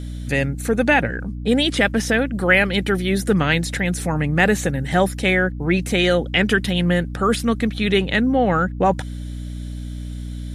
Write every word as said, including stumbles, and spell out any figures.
then for the better. In each episode, Graham interviews the minds transforming medicine and healthcare, retail, entertainment, personal computing, and more, while